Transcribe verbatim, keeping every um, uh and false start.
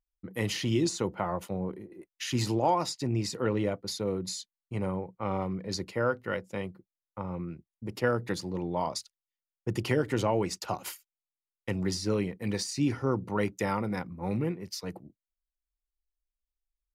and she is so powerful. She's lost in these early episodes, you know, um, as a character, I think. Um, the character's a little lost, but the character's always tough and resilient. And to see her break down in that moment, it's like,